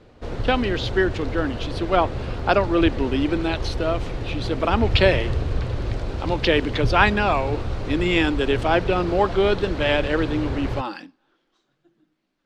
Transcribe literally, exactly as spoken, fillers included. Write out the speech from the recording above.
Tell me your spiritual journey. She said, well, I don't really believe in that stuff. She said, but I'm okay. I'm okay because I know in the end that if I've done more good than bad, everything will be fine.